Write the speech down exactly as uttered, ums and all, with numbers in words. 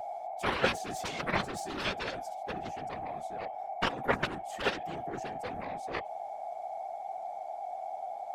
这段时期，或者是他的登记选总统的时候，当他们确定不选总统的时候，